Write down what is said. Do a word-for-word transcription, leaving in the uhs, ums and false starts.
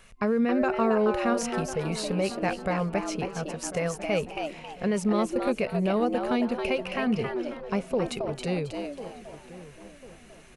I remember our old housekeeper used to make that Brown Betty out of stale cake, and as Martha could get no other kind of cake handy, I thought it would do.